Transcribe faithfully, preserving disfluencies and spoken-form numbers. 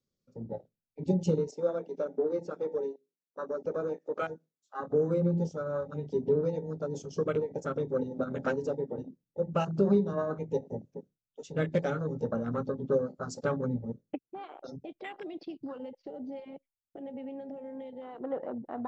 চিন্তা। একজন ছেলে সেও আবার কি তার বউয়ের চাপে পড়ে, বা বলতে পারো এক প্রকার আহ, বউয়ের তো স- মানে কি বউয়ের এবং তাদের শ্বশুর বাড়ির একটা চাপে পড়ে বা একটা কাজে চাপে পড়ে, ও বাধ্য হয়ে মা বাবাকে ত্যাগ করতে। তো সেটা একটা কারণ হতে পারে, আমার তো দুটো সেটাও মনে হয়। হ্যাঁ, এটা তুমি ঠিক বলেছো যে মানে বিভিন্ন ধরনের আহ, মানে আহ,